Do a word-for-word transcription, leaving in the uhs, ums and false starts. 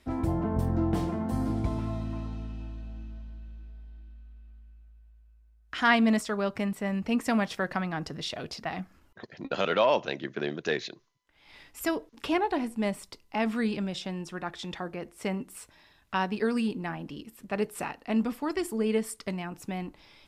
Hi, Minister Wilkinson. Thanks so much for coming on to the show today. Not at all. Thank you for the invitation. So Canada has missed every emissions reduction target since uh, the early nineties that it set. And before this latest announcement,